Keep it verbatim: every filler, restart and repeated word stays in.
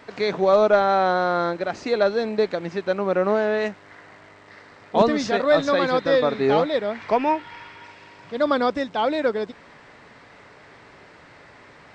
Que jugadora Graciela Allende, camiseta número nueve. once Villarruel no manotea el, el tablero. ¿Cómo? Que no manotea el tablero. Que lo